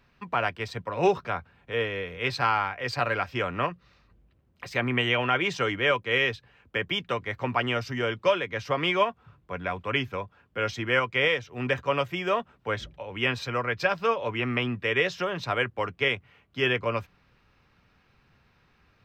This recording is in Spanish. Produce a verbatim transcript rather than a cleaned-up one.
para que se produzca eh, esa, esa relación, ¿no? Si a mí me llega un aviso y veo que es Pepito, que es compañero suyo del cole, que es su amigo, pues le autorizo. Pero si veo que es un desconocido, pues o bien se lo rechazo o bien me intereso en saber por qué quiere conocer